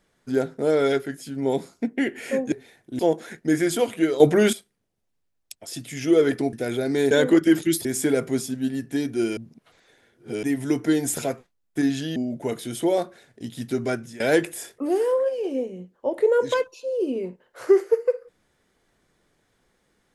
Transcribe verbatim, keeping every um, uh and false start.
Dire. Ouais, ouais, effectivement. Mm. Mais c'est sûr que en plus, si tu joues avec ton, t'as jamais. Il y a un Mm. côté frustré, c'est la possibilité de euh, développer une stratégie ou quoi que ce soit et qui te batte direct. Ouais, oui, aucune Et je- empathie.